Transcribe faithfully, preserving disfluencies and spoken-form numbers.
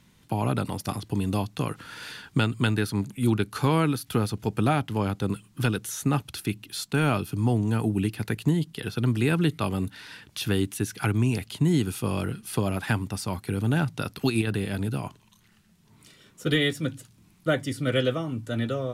spara den någonstans på min dator. Men, men det som gjorde curl tror jag så populärt var att den väldigt snabbt fick stöd för många olika tekniker. Så den blev lite av en schweizisk armékniv för, för att hämta saker över nätet. Och är det än idag. Så det är som ett verktyg som är relevant än idag